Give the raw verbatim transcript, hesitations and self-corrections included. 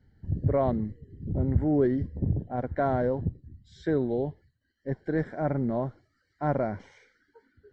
bron yn fwy ar gael sylw, edrych arno, arall.